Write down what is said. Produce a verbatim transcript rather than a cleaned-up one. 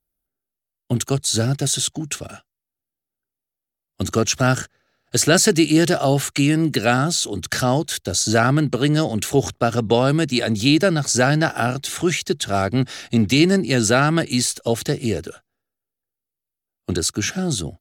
Und Gott sah, dass es gut war. Und Gott sprach: Es lasse die Erde aufgehen, Gras und Kraut, das Samen bringe, und fruchtbare Bäume, die ein jeder nach seiner Art Früchte tragen, in denen ihr Same ist auf der Erde. Und es geschah so.